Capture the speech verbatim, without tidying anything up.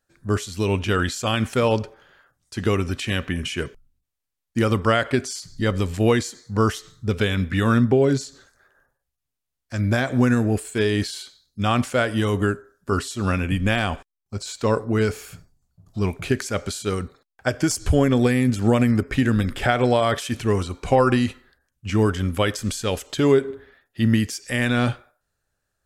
versus little Jerry Seinfeld to go to the championship. The other brackets, you have The Voice versus the Van Buren Boys. And that winner will face Non-Fat Yogurt versus Serenity Now. Let's start with a little Kicks episode. At this point, Elaine's running the Peterman catalog. She throws a party. George invites himself to it. He meets Anna